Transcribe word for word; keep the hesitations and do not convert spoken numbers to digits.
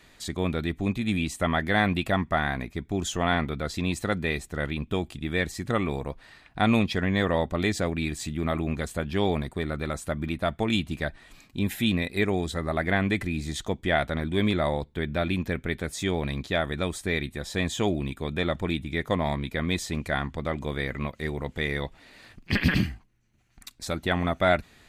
seconda dei punti di vista, ma grandi campane che, pur suonando da sinistra a destra, rintocchi diversi tra loro, annunciano in Europa l'esaurirsi di una lunga stagione, quella della stabilità politica, infine erosa dalla grande crisi scoppiata nel duemilaotto e dall'interpretazione in chiave d'austerity a senso unico della politica economica messa in campo dal governo europeo. Saltiamo una parte.